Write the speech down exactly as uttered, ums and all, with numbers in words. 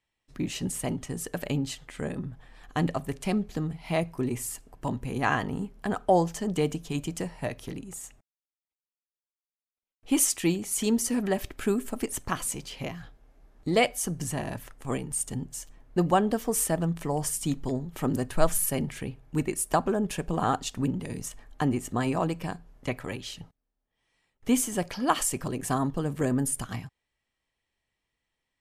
distribution centres of ancient Rome and of the Templum Herculis Pompeiani, an altar dedicated to Hercules. History seems to have left proof of its passage here. Let's observe, for instance, the wonderful seven-floor steeple from the twelfth century with its double and triple arched windows and its maiolica decoration. This is a classical example of Roman style.